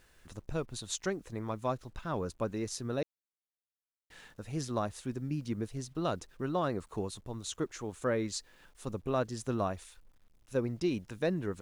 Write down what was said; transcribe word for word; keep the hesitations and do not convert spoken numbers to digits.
for the purpose of strengthening my vital powers by the assimilation of his life through the medium of his blood, relying of course upon the scriptural phrase, "For the blood is the life," though indeed the vendor of